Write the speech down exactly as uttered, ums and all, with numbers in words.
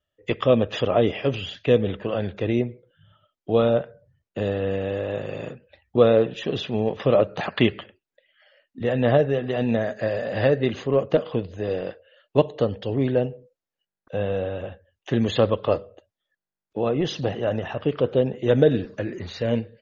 إقامة فرعي حفظ كامل القرآن الكريم و وشو اسمه فرع التحقيق، لأن هذا لأن هذه الفروع تأخذ وقتا طويلا في المسابقات، ويصبح يعني حقيقة يمل الإنسان